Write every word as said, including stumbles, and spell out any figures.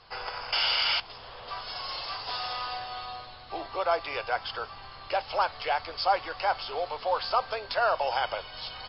Ooh, good idea, Dexter. Get Flapjack inside your capsule before something terrible happens.